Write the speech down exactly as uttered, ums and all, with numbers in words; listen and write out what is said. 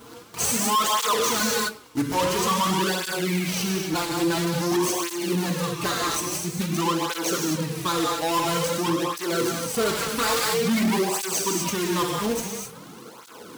Reporters among the Nigerian sheep, ninety-nine boats, invented capacity, sixty one hundred seventy-five organs, full killers, certified greenhouses for the training of goods.